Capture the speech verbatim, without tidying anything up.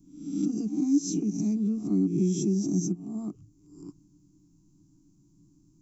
The parents should thank you for your patience and support.